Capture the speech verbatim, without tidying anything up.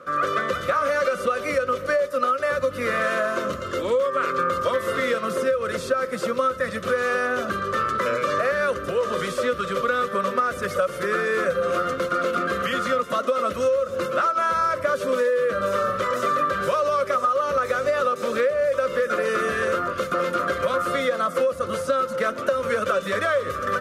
Carrega sua guia no peito, não nega o que é. Oba! Confia no seu orixá que te mantém de pé. É o povo vestido de branco numa sexta-feira, pedindo pra dona do ouro lá na cachoeira. Coloca a mala na gamela pro rei da pedreira. Confia na força do santo que é tão verdadeira. E aí?